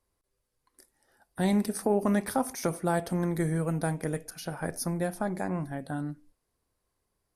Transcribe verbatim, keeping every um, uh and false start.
Eingefrorene Kraftstoffleitungen gehören dank elektrischer Heizung der Vergangenheit an.